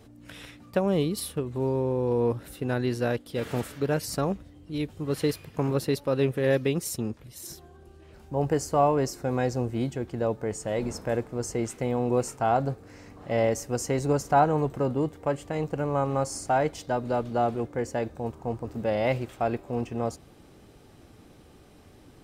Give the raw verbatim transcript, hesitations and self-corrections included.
Então é isso, eu vou finalizar aqui a configuração e vocês, como vocês podem ver, é bem simples. Bom pessoal, esse foi mais um vídeo aqui da Uperseg, espero que vocês tenham gostado. É, se vocês gostaram do produto, pode estar entrando lá no nosso site w w w ponto uperseg ponto com ponto b r, fale com um de nossos